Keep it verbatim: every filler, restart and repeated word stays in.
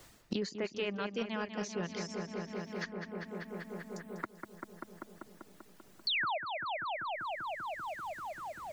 Y usted que no tiene vacaciones.